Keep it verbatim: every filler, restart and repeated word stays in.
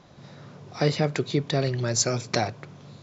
I have to keep telling myself that.